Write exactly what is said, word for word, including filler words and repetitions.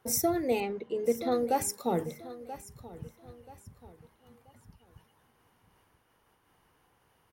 Also named in the Tongass Cod.